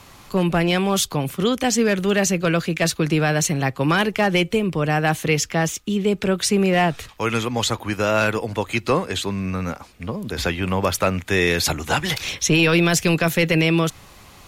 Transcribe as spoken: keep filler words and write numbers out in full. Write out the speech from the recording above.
Acompañamos con frutas y verduras ecológicas cultivadas en la comarca, de temporada, frescas y de proximidad. Hoy nos vamos a cuidar un poquito, es un ¿no? desayuno bastante saludable. Sí, hoy más que un café tenemos